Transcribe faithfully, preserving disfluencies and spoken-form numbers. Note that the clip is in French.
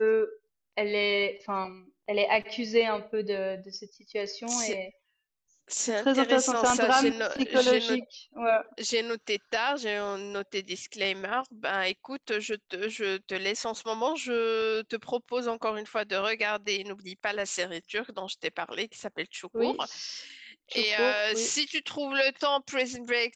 elle est, enfin, elle est accusée un peu de, de cette situation et c'est très intéressant. C'est un ça. drame no psychologique. J'ai noté, ouais. noté tard, j'ai noté disclaimer. Ben écoute, je te, je te laisse en ce moment. Je te propose encore une fois de regarder. N'oublie pas la série turque dont je t'ai parlé qui s'appelle Çukur. Oui. Et euh, oui. si tu trouves le temps, Prison Break,